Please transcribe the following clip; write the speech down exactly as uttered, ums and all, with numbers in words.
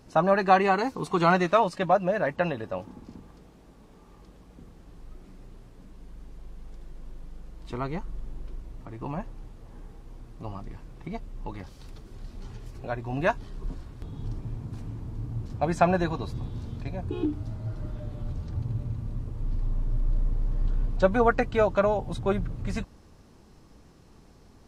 सामने वाले गाड़ी आ रहा है, उसको जाने देता हूँ, उसके बाद मैं राइट टर्न ले लेता हूँ। चला गया, गाड़ी को मैं घुमा दिया, ठीक है, हो गया, गाड़ी घूम गया। अभी सामने देखो दोस्तों, ठीक है। जब भी ओवरटेक किया करो उसको किसी